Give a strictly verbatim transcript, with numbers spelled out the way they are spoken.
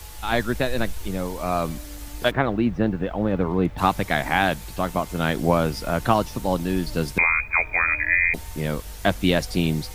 I agree with that, and I, you know, um, that kind of leads into the only other really topic I had to talk about tonight was uh, college football news does the, you know, F B S teams